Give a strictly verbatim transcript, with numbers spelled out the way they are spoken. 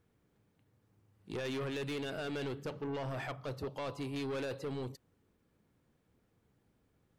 يا أيها الذين آمنوا اتقوا الله حق تقاته ولا تموتن